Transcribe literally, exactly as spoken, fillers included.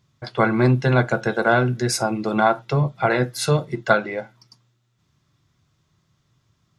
Actualmente en la catedral de San Donato, Arezzo, Italia.